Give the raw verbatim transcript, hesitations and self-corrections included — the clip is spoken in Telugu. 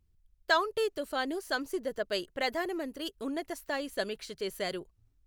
తౌఁటే తుఫాను సంసిద్ధతపై ప్రధానమంత్రి ఉన్నతస్థాయి సమీక్ష చేశారు.